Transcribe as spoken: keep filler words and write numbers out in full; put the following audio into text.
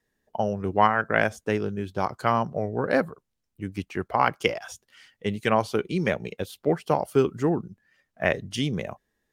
on the wiregrass daily news dot com or wherever you get your podcast. And you can also email me at sports talk philip jordan at gmail